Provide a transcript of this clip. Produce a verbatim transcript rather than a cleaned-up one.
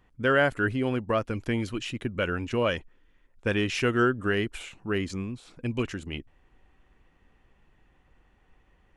Thereafter he only brought them things which she could better enjoy, that is, sugar, grapes, raisins, and butcher's meat.